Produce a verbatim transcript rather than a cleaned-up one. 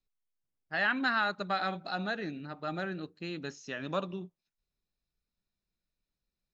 ها يا عم، هتبقى هبقى مرن هبقى مرن اوكي، بس يعني برضو